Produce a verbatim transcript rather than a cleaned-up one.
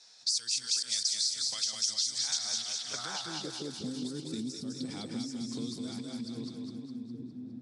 searching for answers to your questions that you have. Eventually, get to a point where things start to happen and close that.